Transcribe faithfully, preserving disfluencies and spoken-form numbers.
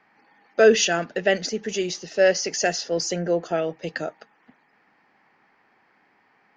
Beauchamp eventually produced the first successful single-coil pickup.